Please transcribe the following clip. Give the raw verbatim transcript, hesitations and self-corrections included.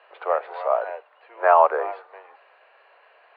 to our society nowadays.